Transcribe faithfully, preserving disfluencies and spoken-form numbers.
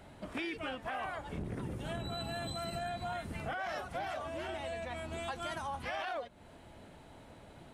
People power! Never, never, never! Help! Help! I'll get it off. Help!